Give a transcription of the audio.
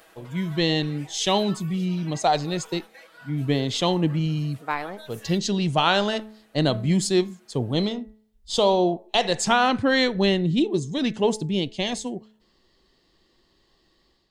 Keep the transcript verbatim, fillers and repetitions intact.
You've been shown to be misogynistic. You've been shown to be violent, potentially violent and abusive to women. So at the time period when he was really close to being canceled,